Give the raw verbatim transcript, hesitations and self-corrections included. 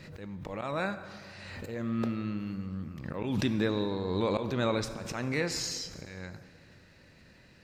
temporada. Eh, l'últim del, l'última de les patxangues. Eh,